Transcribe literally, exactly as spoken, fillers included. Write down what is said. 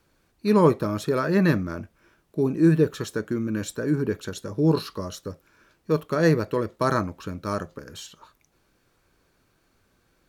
Iloitaan siellä enemmän kuin yhdeksästäkymmenestäyhdeksästä hurskaasta, jotka eivät ole parannuksen tarpeessa.